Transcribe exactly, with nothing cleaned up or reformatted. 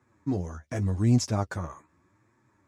More at marines dot com.